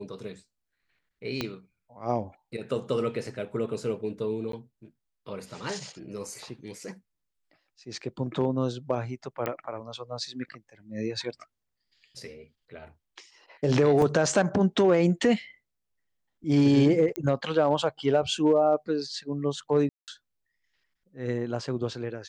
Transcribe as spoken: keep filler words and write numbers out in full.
punto tres. Y wow. todo, todo lo que se calculó con cero punto uno ahora está mal, no sé, sí. no sé. Sí, es que punto uno es bajito para, para una zona sísmica intermedia, ¿cierto? Sí, claro. El de Bogotá está en punto veinte y uh-huh. eh, nosotros llamamos aquí la ABSUA, pues según los códigos, eh, la pseudoaceleración